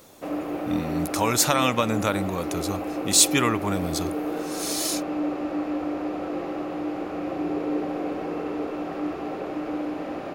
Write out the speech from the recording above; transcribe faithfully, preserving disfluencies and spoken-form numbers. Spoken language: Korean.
음, 덜 사랑을 받는 달인 것 같아서 이 십일월을 보내면서